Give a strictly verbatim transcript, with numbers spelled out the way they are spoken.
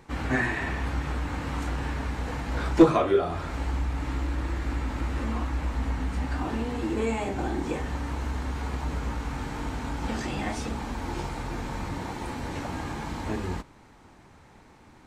哎，不考虑了啊？不，再考虑一年也不能结，就狠下心。嗯。